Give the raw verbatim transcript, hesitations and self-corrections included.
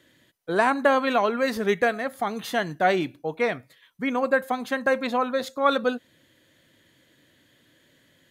Lambda will always return a function type. Okay, we know that function type is always callable.